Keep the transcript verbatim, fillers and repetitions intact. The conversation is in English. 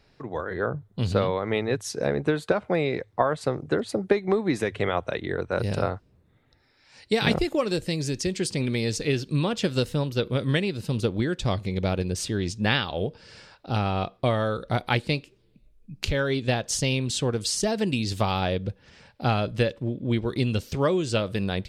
Warrior. Mm-hmm. So I mean, it's I mean, there's definitely are some there's some big movies that came out that year that. Yeah. Uh, Yeah, I think one of the things that's interesting to me is is much of the films that many of the films that we're talking about in the series now uh, are, I think, carry that same sort of seventies vibe uh, that we were in the throes of in nineteen